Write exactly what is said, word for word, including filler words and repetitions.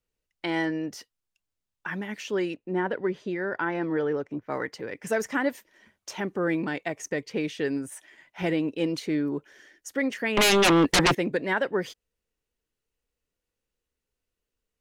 And I'm actually now that we're here, I am really looking forward to it 'cause I was kind of tempering my expectations heading into spring training and everything, but now that we're he